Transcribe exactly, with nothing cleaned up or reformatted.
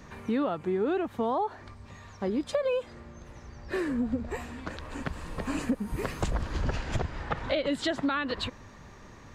You are beautiful. Are you chilly? It is just mandatory.